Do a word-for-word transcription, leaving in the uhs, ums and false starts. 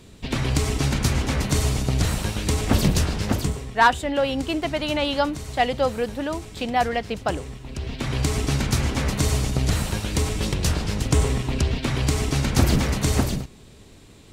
రాష్ట్రంలో ఇంకింత పెరిగిన ఈగం, చలితో వృద్ధులు, చిన్నారుల తిప్పలు.